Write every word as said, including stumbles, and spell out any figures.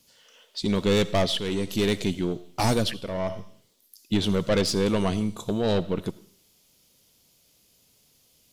sino que de paso ella quiere que yo haga su trabajo. Y eso me parece de lo más incómodo, porque